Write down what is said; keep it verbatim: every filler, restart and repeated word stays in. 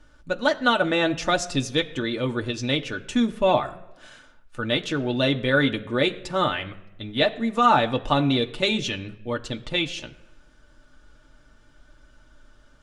But let not a man trust his victory over his nature too far, for nature will lay buried a great time, and yet revive upon the occasion or temptation.